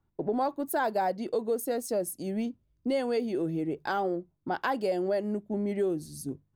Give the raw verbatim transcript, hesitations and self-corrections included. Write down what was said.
Okpomọkụ taa ga-adị ogo Celsius iri na-enweghị ohere anwụ ma a ga-enwe nnukwu mmiri ozuzo.